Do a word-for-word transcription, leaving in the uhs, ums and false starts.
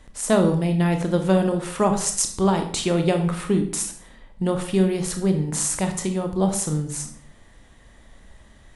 So may neither the vernal frosts blight your young fruits, nor furious winds scatter your blossoms.